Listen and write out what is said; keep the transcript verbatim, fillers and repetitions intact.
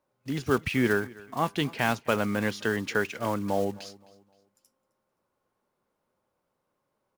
These were pewter, often cast by the minister in church-owned molds.